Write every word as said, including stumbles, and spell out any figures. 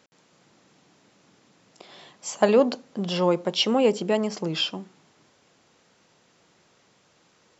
салют джой почему я тебя не слышу